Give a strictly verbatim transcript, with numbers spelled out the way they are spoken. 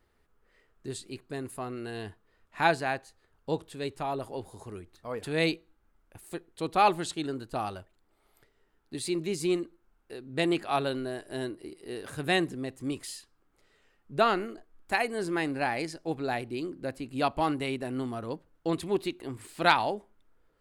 Dus ik ben van uh, huis uit ook tweetalig opgegroeid. Oh, ja. Twee ver, totaal verschillende talen. Dus in die zin uh, ben ik al een, een, een, uh, gewend met mix. Dan, tijdens mijn reis, opleiding, dat ik Japan deed en noem maar op, ontmoet ik een vrouw